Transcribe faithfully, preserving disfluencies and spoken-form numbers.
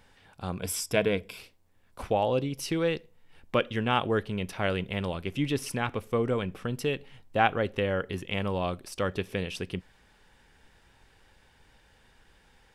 um, aesthetic quality to it, but you're not working entirely in analog. If you just snap a photo and print it, that right there is analog start to finish. Like